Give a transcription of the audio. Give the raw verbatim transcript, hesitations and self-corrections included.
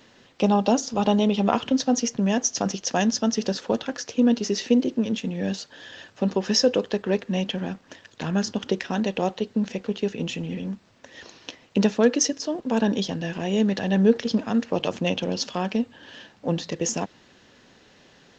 Genau das war dann nämlich am achtundzwanzigsten März zweitausendzweiundzwanzig das Vortragsthema dieses findigen Ingenieurs von Professor Doktor Greg Naterer, damals noch Dekan der dortigen Faculty of Engineering. In der Folgesitzung war dann ich an der Reihe mit einer möglichen Antwort auf Naterers Frage und der besagten